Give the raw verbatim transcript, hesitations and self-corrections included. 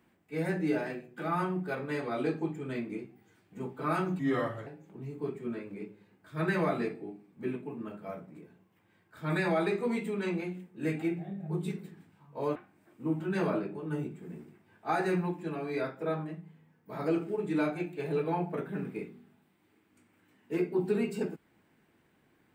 कह दिया है काम करने वाले को चुनेंगे, जो काम किया है उन्हीं को चुनेंगे। खाने वाले को बिल्कुल नकार दिया। खाने वाले को भी चुनेंगे लेकिन उचित, और लूटने वाले को नहीं चुनेंगे। आज हम लोग चुनावी यात्रा में भागलपुर जिला के कहलगांव प्रखंड के एक उत्तरी क्षेत्र